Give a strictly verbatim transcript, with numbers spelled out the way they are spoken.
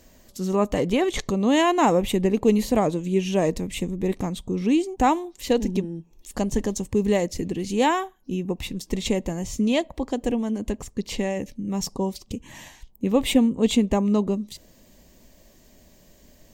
золотая девочка, но и она вообще далеко не сразу въезжает вообще в американскую жизнь. Там все-таки mm-hmm. в конце концов появляются и друзья, и, в общем, встречает она снег, по которому она так скучает, московский. И, в общем, очень там много